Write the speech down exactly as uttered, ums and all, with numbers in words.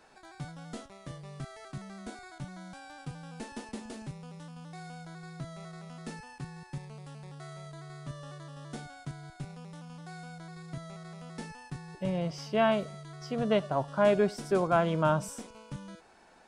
えー、試合、チームデータを変える必要があります。